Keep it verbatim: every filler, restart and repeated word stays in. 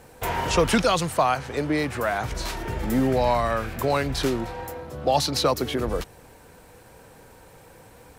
So two thousand five N B A draft, you are going to Boston Celtics University.